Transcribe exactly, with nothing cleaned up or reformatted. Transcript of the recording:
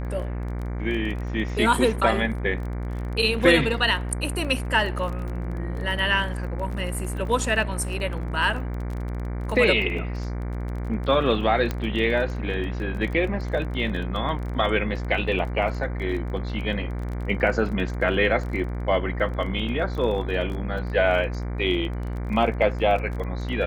Sí, sí, sí, justamente. Eh, bueno, sí. Pero pará, este mezcal con la naranja, como vos me decís, ¿lo puedo llegar a conseguir en un bar? ¿Cómo sí. lo pido? En todos los bares tú llegas y le dices, ¿de qué mezcal tienes, no? Va a haber mezcal de la casa que consiguen en, en casas mezcaleras que fabrican familias o de algunas ya este, marcas ya reconocidas.